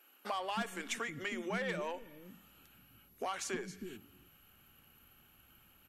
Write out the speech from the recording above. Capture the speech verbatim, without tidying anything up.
my life and treat me well. Watch this.